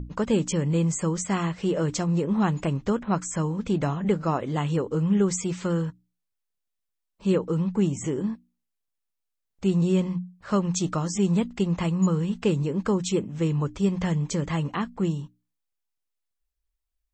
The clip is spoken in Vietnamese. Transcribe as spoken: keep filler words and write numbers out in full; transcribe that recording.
có thể trở nên xấu xa khi ở trong những hoàn cảnh tốt hoặc xấu thì đó được gọi là hiệu ứng Lucifer. Hiệu ứng quỷ dữ. Tuy nhiên, không chỉ có duy nhất Kinh Thánh mới kể những câu chuyện về một thiên thần trở thành ác quỷ.